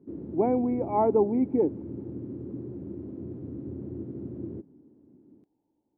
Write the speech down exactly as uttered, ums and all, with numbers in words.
when we are the weakest.